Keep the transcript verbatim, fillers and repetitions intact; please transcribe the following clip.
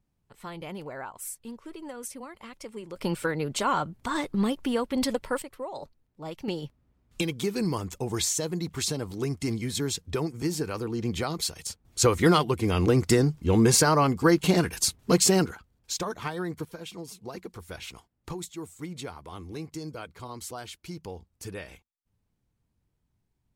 Find anywhere else, including those who aren't actively looking for a new job, but might be open to the perfect role, like me. In a given month, over seventy percent of LinkedIn users don't visit other leading job sites. So if you're not looking on LinkedIn, you'll miss out on great candidates, like Sandra. Start hiring professionals like a professional. Post your free job on linkedin dot com slash people today.